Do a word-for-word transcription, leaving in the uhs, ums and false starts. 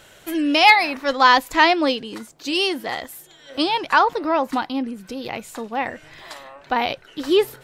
Married for the last time, ladies. Jesus. And all the girls want Andy's D, I swear. But he's